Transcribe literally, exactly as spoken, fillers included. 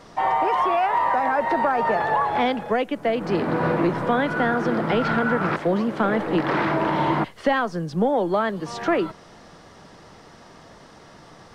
This year, they hope to break it. And break it they did, with five thousand eight hundred forty-five people. Thousands more lined the streets.